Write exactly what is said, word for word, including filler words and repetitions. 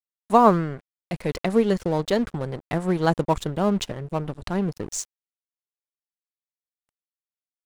Fun! Echoed every little old gentleman in every leather-bottomed armchair in front of the Timothy's.